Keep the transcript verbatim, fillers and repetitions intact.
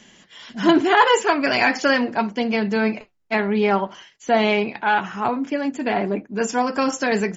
That is something like, actually, I'm, I'm thinking of doing a reel saying uh, how I'm feeling today. Like, this roller coaster is